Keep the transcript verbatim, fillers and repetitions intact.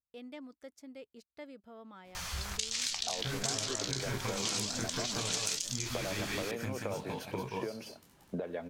എന്റെ മുത്തച്ഛന്റെ ഇഷ്ടവിഭവമായ എന്റെയും Automàtic, però no podem seguir les instruccions de llenguatge